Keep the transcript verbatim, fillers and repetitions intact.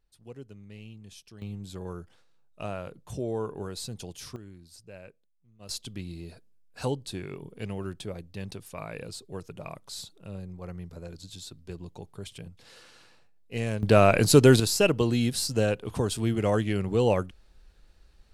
what are the main streams or uh, core or essential truths that must be held to in order to identify as Orthodox? Uh, and what I mean by that is just a biblical Christian. And uh, and so there's a set of beliefs that, of course, we would argue and will argue